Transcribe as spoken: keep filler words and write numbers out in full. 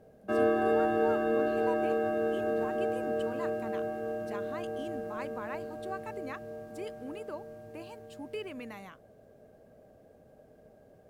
ᱡᱤᱵᱠᱟᱹᱣᱟᱱ ᱠᱚᱣᱟᱜ ᱚᱱᱦᱮᱞᱟᱛᱮ ᱤᱧ ᱨᱟᱹᱜᱤᱛᱮᱧ ᱡᱚᱞᱟᱜ ᱠᱟᱱᱟ ᱡᱟᱦᱟᱸᱭ ᱤᱧ ᱵᱟᱭ ᱵᱟᱲᱟᱭ ᱦᱚᱪᱚ ᱟᱠᱟᱫᱤᱧᱟ ᱡᱮ ᱩᱱᱤ ᱫᱚ ᱛᱮᱦᱮᱧ ᱪᱷᱩᱴᱤ ᱨᱮ ᱢᱮᱱᱟᱭᱟ ᱾